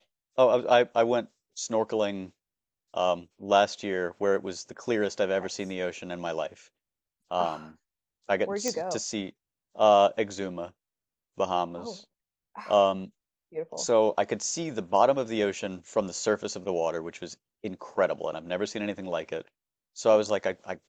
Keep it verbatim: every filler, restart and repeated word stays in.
Oh, I I I went snorkeling um last year where it was the clearest I've ever seen the Nice. ocean in my life. Um, I got Where'd you s- to go? see uh Exuma, Oh, Bahamas. Um, beautiful. so I could see the bottom of the ocean from the surface of the water, which was incredible, and I've never seen anything like it. So I was like, I, I